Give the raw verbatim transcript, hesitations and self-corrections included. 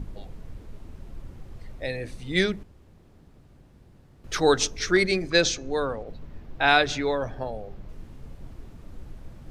And if you, towards treating this world as your home,